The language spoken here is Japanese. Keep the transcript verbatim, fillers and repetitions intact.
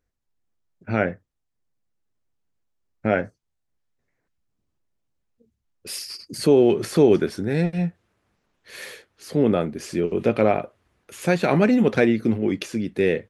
はい。はい。そう、そうですね。そうなんですよ。だから、最初あまりにも大陸の方行き過ぎて、